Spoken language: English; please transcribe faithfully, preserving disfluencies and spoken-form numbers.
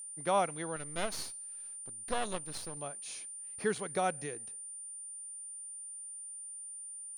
God, and we were in a mess, but God loved us so much. Here's what God did.